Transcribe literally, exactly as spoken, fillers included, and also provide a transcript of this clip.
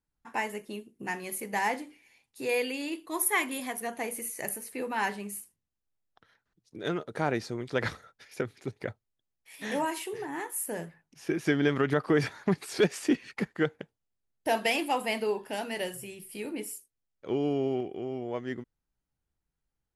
rapaz aqui na minha cidade que ele consegue resgatar esses, essas filmagens. Eu não- Cara, isso é muito legal. Isso é muito legal. Eu acho massa. Você você me lembrou de uma coisa muito específica agora. Também envolvendo câmeras e filmes. O, o amigo